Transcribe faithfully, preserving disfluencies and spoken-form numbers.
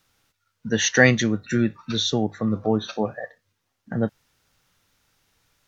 The stranger withdrew the sword from the boy's forehead, and the